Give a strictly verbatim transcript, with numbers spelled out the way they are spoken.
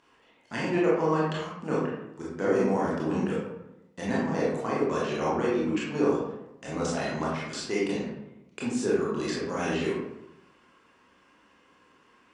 I ended up on my top note with Barrymore at the window, and now I have quite a budget already, which will, unless I am much mistaken, considerably surprise you.